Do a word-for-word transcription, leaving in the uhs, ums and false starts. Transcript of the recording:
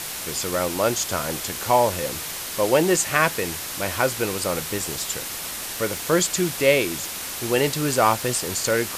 It was around lunchtime to call him, but when this happened, my husband was on a business trip. For the first two days, he went into his office and started